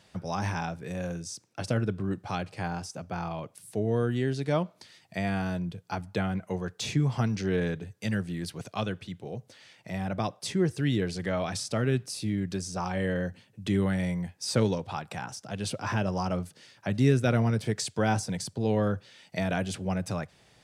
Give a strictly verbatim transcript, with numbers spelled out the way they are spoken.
example I have is I started the Brute podcast about four years ago, and I've done over two hundred interviews with other people. And about two or three years ago, I started to desire doing solo podcast. I just I had a lot of ideas that I wanted to express and explore, and I just wanted to like